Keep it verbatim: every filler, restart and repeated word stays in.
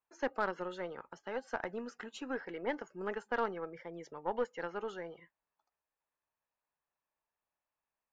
Конвенция по разоружению остается одним из ключевых элементов многостороннего механизма в области разоружения.